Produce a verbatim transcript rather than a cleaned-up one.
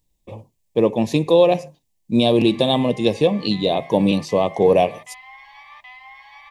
Pero con cinco horas me habilitan la monetización y ya comienzo a cobrar.